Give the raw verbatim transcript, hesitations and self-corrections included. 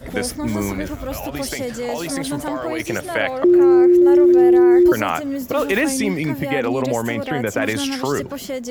this moon. All these things, all these things from far away can affect or not. But it is seeming to get a little more mainstream that that is true.